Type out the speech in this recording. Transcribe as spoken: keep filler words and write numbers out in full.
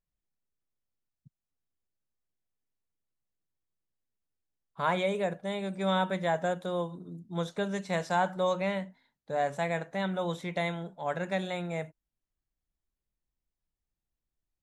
हाँ यही करते हैं, क्योंकि वहां पे जाता तो मुश्किल से छह सात लोग हैं। तो ऐसा करते हैं हम लोग उसी टाइम ऑर्डर कर लेंगे।